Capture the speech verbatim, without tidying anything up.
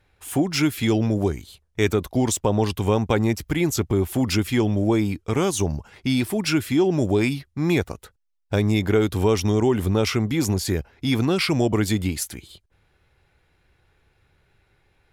Fujifilm Way. Этот курс поможет вам понять принципы Fujifilm Way разум и Fujifilm Way метод. Они играют важную роль в нашем бизнесе и в нашем образе действий.